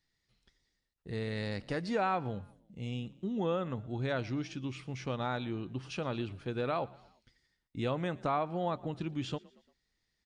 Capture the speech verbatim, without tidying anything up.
é, que adiavam em um ano o reajuste dos funcionários, do funcionalismo federal e aumentavam a contribuição